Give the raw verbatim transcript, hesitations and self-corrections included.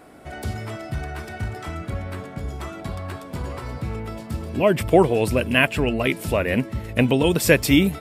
Large portholes let natural light flood in, and below the settee,